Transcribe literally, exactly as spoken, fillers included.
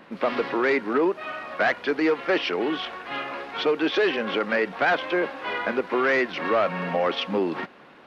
From the parade route back to the officials, so decisions are made faster and the parades run more smoothly.